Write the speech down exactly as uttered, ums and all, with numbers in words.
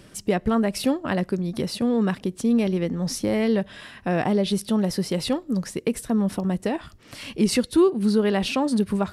participer à plein d'actions, à la communication, au marketing, à l'événementiel, euh, à la gestion de l'association. Donc c'est extrêmement formateur. Et surtout, vous aurez la chance de pouvoir